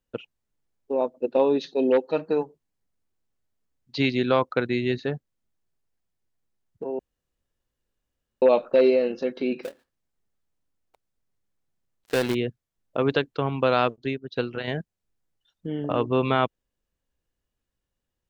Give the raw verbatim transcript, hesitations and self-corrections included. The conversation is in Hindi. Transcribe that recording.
तो आप बताओ, इसको लॉक कर दो। जी जी, लॉक कर दीजिए इसे। तो, तो आपका ये आंसर ठीक है। चलिए, अभी तक तो हम बराबरी पे चल रहे हैं। हम्म। अब मैं